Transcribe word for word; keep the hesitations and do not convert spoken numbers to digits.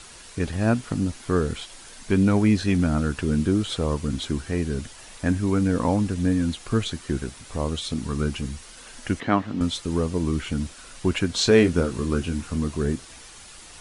It had from the first been no easy matter to induce sovereigns who hated, and who in their own dominions persecuted, the Protestant religion, to countenance the revolution which had saved that religion from a great